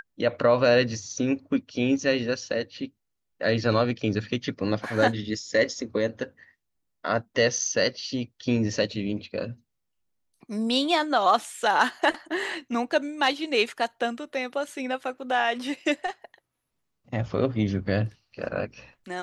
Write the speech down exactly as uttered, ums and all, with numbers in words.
E a prova era de cinco e quinze às dezessete, às dezenove e quinze. Eu fiquei, tipo, na faculdade de sete e cinquenta até sete e quinze, sete e vinte, cara. Minha nossa! Nunca me imaginei ficar tanto tempo assim na faculdade. É, foi horrível, cara. Caraca. Não.